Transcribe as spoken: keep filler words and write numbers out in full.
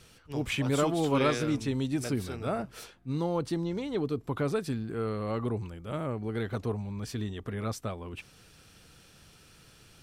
ну, общемирового развития медицины, медицины, да? Но, тем не менее, вот этот показатель э, огромный, да, благодаря которому население прирастало очень.